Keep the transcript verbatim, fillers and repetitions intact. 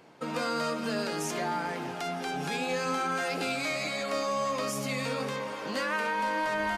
Above the sky, we are heroes tonight.